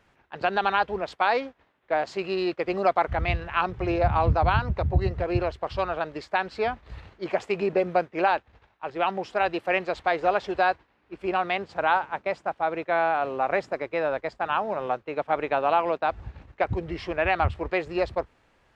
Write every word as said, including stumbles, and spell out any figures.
Ens han demanat un espai que, sigui, que tingui un aparcament ampli al davant, que puguin cabir les persones en distància i que estigui ben ventilat. Els hi vam mostrar diferents espais de la ciutat i finalment serà aquesta fàbrica, la resta que queda d'aquesta nau, l'antiga fàbrica de l'Aglotap, que condicionarem els propers dies per